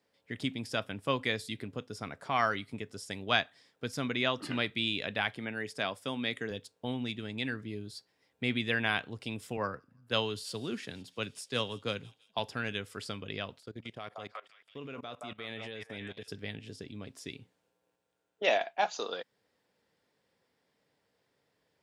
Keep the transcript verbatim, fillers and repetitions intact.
you're keeping stuff in focus. You can put this on a car. You can get this thing wet. But somebody else who might be a documentary style filmmaker that's only doing interviews, maybe they're not looking for those solutions, but it's still a good alternative for somebody else. So could you talk like a little bit about the advantages and the disadvantages that you might see? Yeah, absolutely.